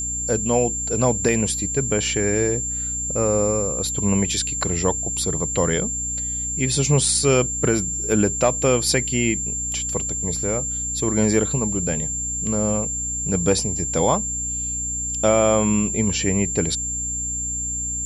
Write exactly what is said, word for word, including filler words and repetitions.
едно от, една от дейностите беше а, астрономически кръжок, обсерватория. И всъщност през летата, всеки четвъртък, мисля, се организираха наблюдения на небесните тела. А, имаше едни телескопи,